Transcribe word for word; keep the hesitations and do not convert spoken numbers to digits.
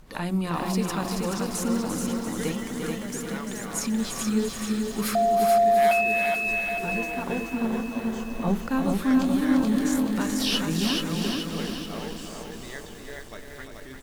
einem ja Aufsichtsratsvorsitzenden und ich denke, denke ziemlich viel, viel Uff, Uff. War das eine Aufgabe von dir und war das schwer?